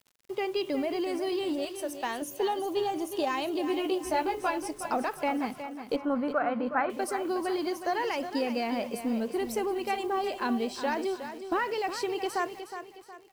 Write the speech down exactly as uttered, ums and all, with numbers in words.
Twenty two में release हुई है। ये एक सस्पेंस थ्रिलर मूवी है जिसकी I am D B rating seven point six out of ten है। इस मूवी को पचासी परसेंट गूगल रीडर्स द्वारा लाइक किया गया है। इसमें मुख्य रूप से भूमिका निभाई अमरीश राजू भाग्यलक्ष्मी के साथ।